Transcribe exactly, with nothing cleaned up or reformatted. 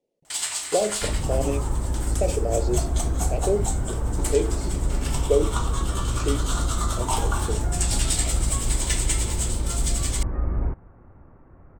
Livestock farming specialises in cattle, pigs, goats, sheep and poultry.